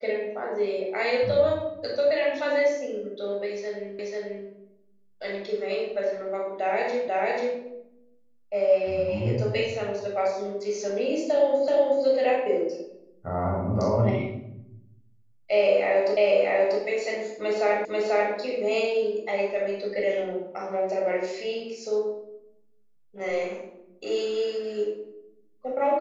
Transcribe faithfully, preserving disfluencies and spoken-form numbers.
querendo fazer. Aí eu tô, Hum. eu tô querendo fazer sim. Tô pensando em, pensando em ano que vem, fazer uma faculdade. faculdade. É, eu tô Uhum. pensando se eu faço nutricionista ou se eu faço fisioterapeuta. Caramba, da hora, hein? É, aí eu tô, é, aí eu tô pensando em começar, começar ano que vem. Aí também tô querendo arrumar um trabalho fixo, né? E comprar um